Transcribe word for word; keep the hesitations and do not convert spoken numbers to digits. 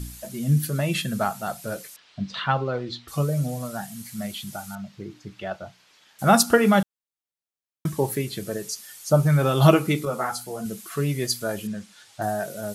the information about that book, and Tableau's pulling all of that information dynamically together. And that's pretty much a simple feature, but it's something that a lot of people have asked for in the previous version of uh, uh,